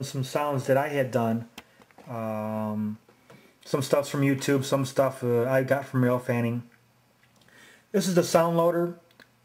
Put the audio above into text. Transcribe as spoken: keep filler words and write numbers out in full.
some sounds that I had done. Um, some stuff's from YouTube, some stuff uh, I got from Rail Fanning. This is the sound loader.